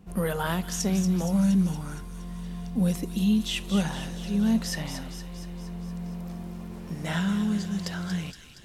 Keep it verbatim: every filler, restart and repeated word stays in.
relaxing more and more with each breath you exhale. Now is the time